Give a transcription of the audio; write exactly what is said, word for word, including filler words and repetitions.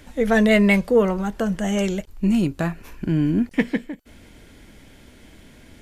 Aivan ennen kuulumatonta heille. Niinpä. Mm.